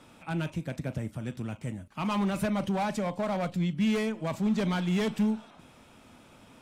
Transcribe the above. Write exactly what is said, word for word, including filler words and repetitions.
anaki katika taifa letu la Kenya. Ama mnasema tuwaache wakora watuibie, wafunje mali yetu?